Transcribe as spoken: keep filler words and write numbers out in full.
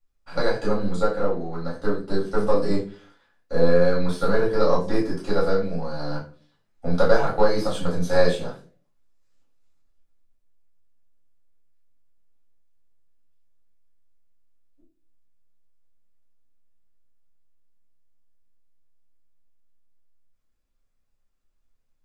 محتاجه اهتمام ومذاكره، وانك ت- ت- تفضل ايه، آه، مستمر كده، ابديتد كده، فاهم، و- ومتابعها كويس عشان ما تنساهاش يعني.